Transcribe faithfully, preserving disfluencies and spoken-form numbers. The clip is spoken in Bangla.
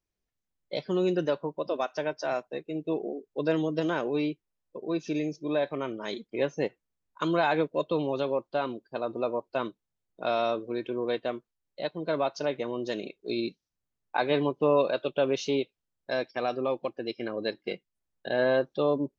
এখনো কিন্তু দেখো কত বাচ্চা কাচ্চা আছে, কিন্তু ও- ওদের মধ্যে না ওই ওই ফিলিংস গুলো এখন আর নাই, ঠিক আছে। আমরা আগে কত মজা করতাম, খেলাধুলা করতাম, আহ ঘুড়ি টুড়ি উড়াইতাম। এখনকার বাচ্চারা কেমন জানি ওই আগের মতো এতটা বেশি আহ, খেলাধুলাও করতে দেখি না ওদেরকে। আহ, তো